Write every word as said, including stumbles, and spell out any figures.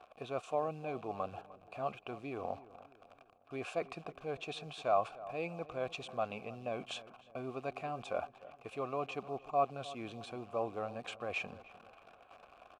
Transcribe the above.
is a foreign nobleman, Count de Vieux, who effected the purchase himself, paying the purchase money in notes over the counter, if your lordship will pardon us using so vulgar an expression.